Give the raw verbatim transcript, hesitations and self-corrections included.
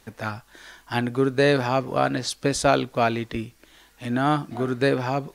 And Gurudev have one special quality. You know, Gurudev have